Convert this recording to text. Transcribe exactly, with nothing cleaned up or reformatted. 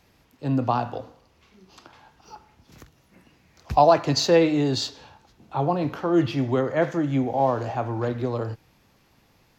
in the Bible. All I can say is I want to encourage you wherever you are to have a regular